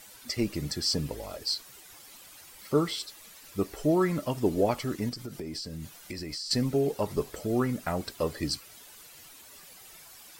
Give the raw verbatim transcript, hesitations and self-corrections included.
taken to symbolize. First, the pouring of the water into the basin is a symbol of the pouring out of his